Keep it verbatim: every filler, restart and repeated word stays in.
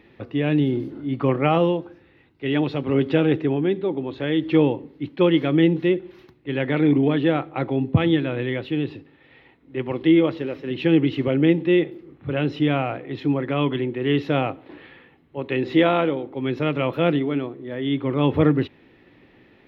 Sebastián y, y Conrado, queríamos aprovechar este momento, como se ha hecho históricamente, que la carne uruguaya acompaña a las delegaciones deportivas, en las selecciones principalmente. Francia es un mercado que le interesa potenciar o comenzar a trabajar, y bueno, y ahí Conrado Ferrer